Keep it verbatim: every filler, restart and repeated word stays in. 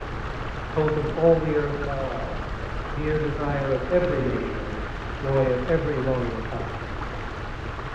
hope of all the earth thou art, dear desire of every nation, joy of every lonely heart.